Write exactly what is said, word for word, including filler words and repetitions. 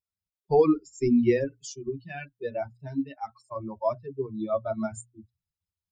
پل سینگر شروع کرد به رفتن به اقصی نقاط دنیا و مسکوت بود.